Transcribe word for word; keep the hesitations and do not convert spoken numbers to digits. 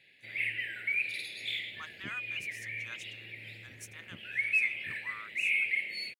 My therapist suggested that instead of using the words